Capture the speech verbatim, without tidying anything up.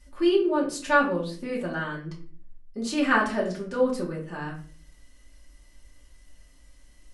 The Queen once travelled through the land, and she had her little daughter with her.